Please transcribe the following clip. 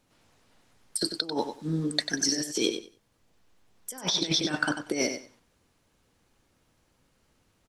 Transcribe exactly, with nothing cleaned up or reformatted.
ちょっとうんって感じだし、じゃあひらひら買って